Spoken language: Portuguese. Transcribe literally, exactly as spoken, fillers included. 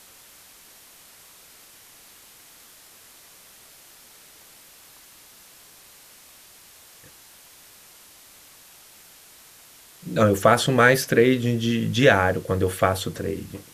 Não, eu faço mais trading de diário quando eu faço trading.